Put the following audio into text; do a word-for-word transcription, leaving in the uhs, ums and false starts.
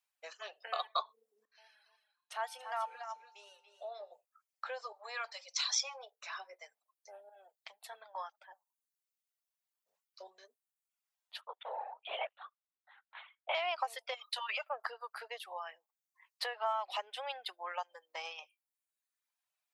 자신감이. 어. 그래서 오히려 되게 자신 있게 하게 되는 것 같아. 음, 괜찮은 것 같아요. 너는? 저도 해외파. 해외 갔을 때 저 약간 그거 그게 좋아요. 제가 관중인지 몰랐는데